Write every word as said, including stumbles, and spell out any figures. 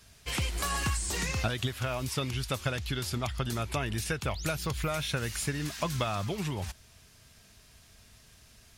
Avec les frères Hanson juste après l'actu de ce mercredi matin, il est sept heures, place au flash avec Selim Ogba. Bonjour.